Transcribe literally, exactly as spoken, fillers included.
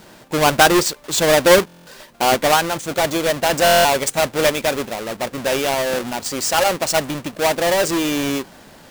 comentaris, sobretot, eh, que van enfocats i orientats a aquesta polèmica arbitral del partit d'ahir al Narcís Sala. Han passat vint-i-quatre hores i